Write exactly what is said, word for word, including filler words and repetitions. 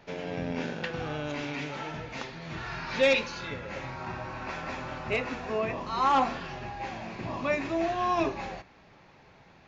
Gente, esse foi ah, mais um.